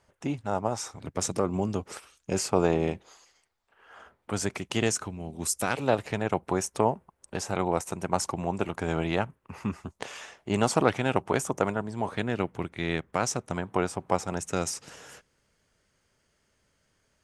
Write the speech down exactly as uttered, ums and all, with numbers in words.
Sí, nada más, le pasa a todo el mundo. Eso de, pues de que quieres como gustarle al género opuesto es algo bastante más común de lo que debería. Y no solo al género opuesto, también al mismo género, porque pasa, también por eso pasan estas